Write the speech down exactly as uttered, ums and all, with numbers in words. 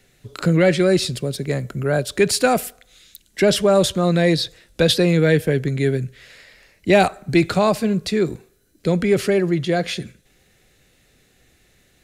Congratulations once again. Congrats. Good stuff. Dress well, smell nice. Best day of your life I've been given. Yeah, be confident too. Don't be afraid of rejection.